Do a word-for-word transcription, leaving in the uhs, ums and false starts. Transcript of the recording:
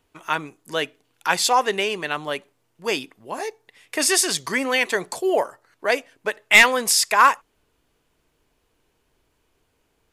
I'm like, I saw the name and I'm like, wait, what? Because this is Green Lantern Corps, right? But Alan Scott